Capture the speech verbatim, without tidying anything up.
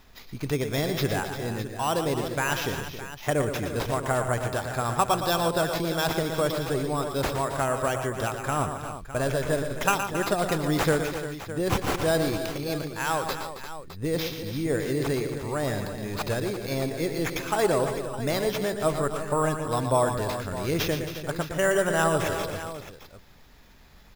You can take advantage of that in an automated fashion. Head over to the smart chiropractor dot com. Hop on a download with our team. Ask any questions that you want. the smart chiropractor dot com. But as I said at the top, we're talking research. This study came out this year. It is a brand new study, and it is titled Management of Recurrent Lumbar Disc Herniation, a Comparative Analysis.